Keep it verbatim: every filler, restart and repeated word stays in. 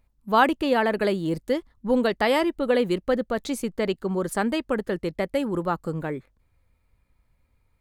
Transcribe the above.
வாடிக்கையாளர்களை ஈர்த்து, உங்கள் தயாரிப்புகளை விற்பது பற்றி சித்தரிக்கும் ஒரு சந்தைப்படுத்தல் திட்டத்தை உருவாக்குங்கள்.